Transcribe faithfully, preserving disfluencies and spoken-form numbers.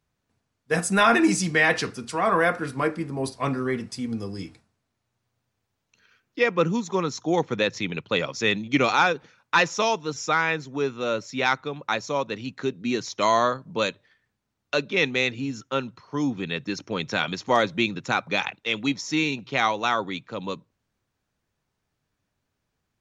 That's not an easy matchup. The Toronto Raptors might be the most underrated team in the league. Yeah, but who's going to score for that team in the playoffs? And, you know, I I saw the signs with uh, Siakam. I saw that he could be a star, but again, man, he's unproven at this point in time as far as being the top guy. And we've seen Kyle Lowry come up